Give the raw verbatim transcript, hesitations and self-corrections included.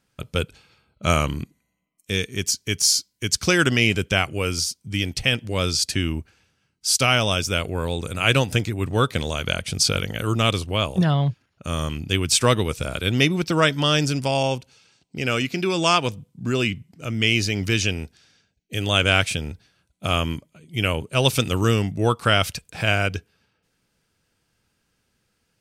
But um, it, it's it's it's clear to me that that was the intent was to stylize that world, and I don't think it would work in a live action setting, or not as well. No, um, they would struggle with that, and maybe with the right minds involved, you know, you can do a lot with really amazing vision in live action. Um, you know, elephant in the room, Warcraft had